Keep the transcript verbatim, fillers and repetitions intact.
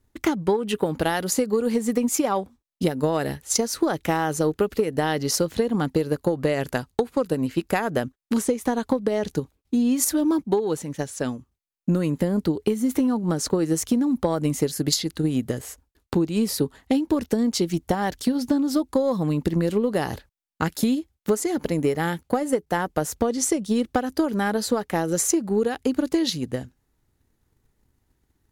Acabou de comprar o seguro residencial. E agora, se a sua casa ou propriedade sofrer uma perda coberta ou for danificada, você estará coberto. E isso é uma boa sensação. No entanto, existem algumas coisas que não podem ser substituídas. Por isso, é importante evitar que os danos ocorram em primeiro lugar. Aqui, você aprenderá quais etapas pode seguir para tornar a sua casa segura e protegida.